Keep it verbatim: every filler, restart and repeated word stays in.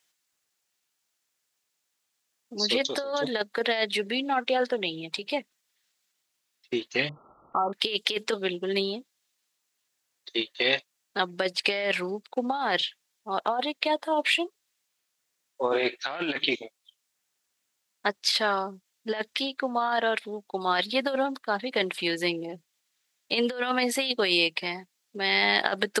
मुझे सोचो, तो सोचो। लग रहा है जुबिन नौटियाल तो नहीं है, ठीक है ठीक है और के के तो बिल्कुल नहीं है, ठीक है। अब बच गए रूप कुमार और और एक क्या था ऑप्शन? और एक था लकी कुमार। अच्छा, लकी कुमार और रूप कुमार, ये दोनों काफी कंफ्यूजिंग है। इन दोनों में से ही कोई एक है। मैं अब